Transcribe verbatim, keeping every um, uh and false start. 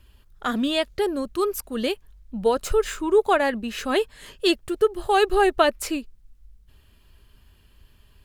আমি একটা নতুন স্কুলে বছর শুরু করার বিষয়ে একটু তো ভয় ভয় পাচ্ছি।